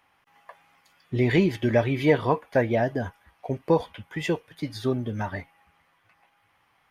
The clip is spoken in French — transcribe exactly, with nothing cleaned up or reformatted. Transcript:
Les rives de la rivière Roctaillade comportent plusieurs petites zones de marais.